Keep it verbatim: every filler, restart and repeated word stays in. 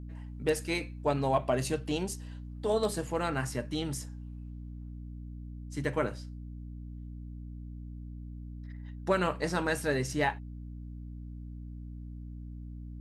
ves que cuando apareció Teams, todos se fueron hacia Teams. ¿Sí te acuerdas? Bueno, esa maestra decía...